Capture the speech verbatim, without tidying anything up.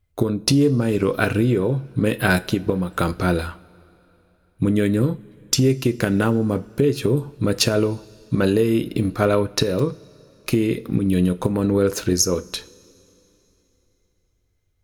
kun tye mairo aryo me a ki boma Kampala. Munyonyo tye ki kanamo mabeco macalo Malay Impala Hotel ki Munyonyo Commonwealth Resort.